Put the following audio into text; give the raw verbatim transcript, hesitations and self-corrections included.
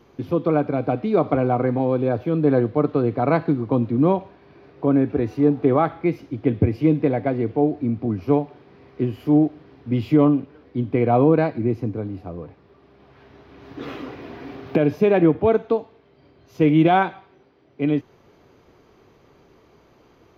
Soto la tratativa para la remodelación del aeropuerto de Carrasco y que continuó con el presidente Vázquez y que el presidente Lacalle Pou impulsó en su visión integradora y descentralizadora. Tercer aeropuerto seguirá en el